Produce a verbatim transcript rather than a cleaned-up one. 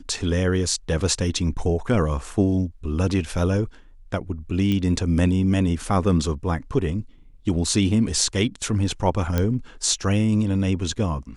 hilarious, devastating porker, a full-blooded fellow that would bleed into many, many fathoms of black pudding, you will see him escaped from his proper home, straying in a neighbour's garden.